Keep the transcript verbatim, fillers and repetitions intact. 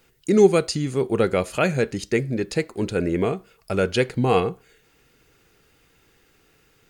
Innovative oder gar freiheitlich denkende Tech-Unternehmer à la Jack Ma